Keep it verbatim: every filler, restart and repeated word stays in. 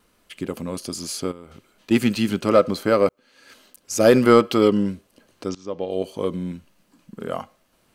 ich gehe davon aus, dass es äh, definitiv eine tolle Atmosphäre sein wird. Ähm, das ist aber auch, ähm, ja,